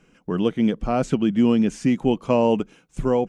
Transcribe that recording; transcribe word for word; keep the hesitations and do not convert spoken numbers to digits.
We're looking at possibly doing a sequel called Throw